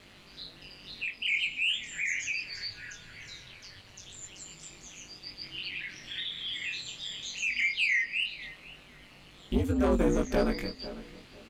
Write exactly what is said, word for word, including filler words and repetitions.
Even though they look delicate,